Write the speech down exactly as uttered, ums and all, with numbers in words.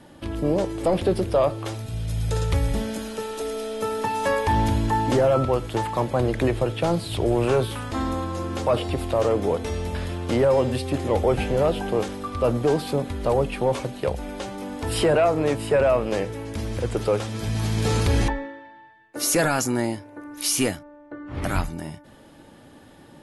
Ну, потому что это так. Я работаю в компании Clifford Chance уже почти второй год. И я вот действительно очень рад, что добился того, чего хотел. Все равные, все равные. Это точно. Все разные, все равные.